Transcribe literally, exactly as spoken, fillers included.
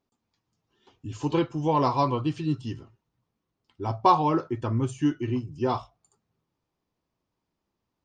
Il faudrait pouvoir la rendre définitive. La parole est à Monsieur Éric Viard.